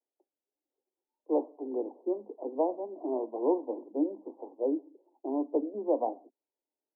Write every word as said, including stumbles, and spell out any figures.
Les ponderacions es basen en el valor dels béns o serveis en el període bàsic.